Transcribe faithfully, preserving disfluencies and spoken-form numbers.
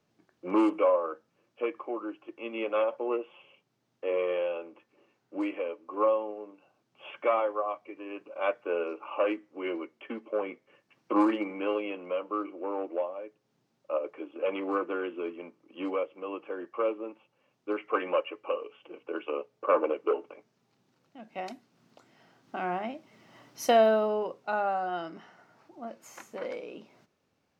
moved our headquarters to Indianapolis, and we have grown, skyrocketed. At the height, we were two point three million members worldwide, because uh, anywhere there is a U S military presence, there's pretty much a post if there's a permanent building. Okay. All right. So, um, let's see.